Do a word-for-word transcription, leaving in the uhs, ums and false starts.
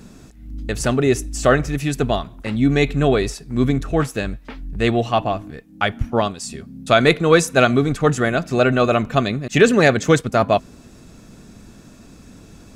If somebody is starting to defuse the bomb and you make noise moving towards them, they will hop off of it. I promise you. So I make noise that I'm moving towards Reyna to let her know that I'm coming. She doesn't really have a choice but to hop off.